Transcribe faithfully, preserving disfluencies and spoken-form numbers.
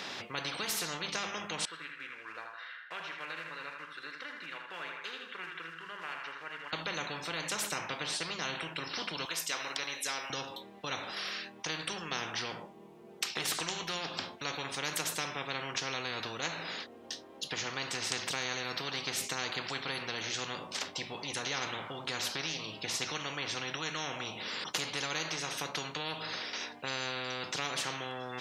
Ma di queste novità non posso dirvi nulla. Oggi parleremo dell'Abruzzo e del Trentino, poi entro il trentuno maggio faremo una bella conferenza stampa per seminare tutto il futuro che stiamo organizzando. Ora, trentuno maggio, escludo la conferenza stampa per annunciare l'allenatore, specialmente se tra gli allenatori che stai che vuoi prendere ci sono tipo Italiano o Gasperini, che secondo me sono i due nomi che De Laurentiis ha fatto un po' eh, tra, diciamo,